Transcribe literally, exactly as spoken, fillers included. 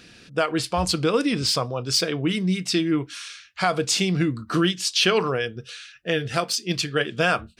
that responsibility to someone to say, we need to have a team who greets children and helps integrate them.